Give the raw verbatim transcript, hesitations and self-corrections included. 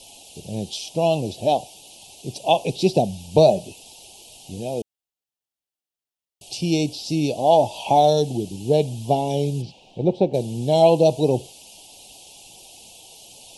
And it's strong as hell. It's all, it's just a bud, you know. T H C, all hard with red vines. It looks like a gnarled up little